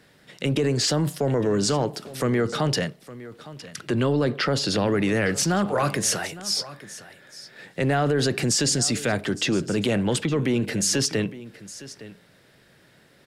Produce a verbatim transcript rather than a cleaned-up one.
and getting some form of a result from your content. The know, like, trust is already there. It's not rocket science. And now there's a consistency factor to it. But again, most people are being consistent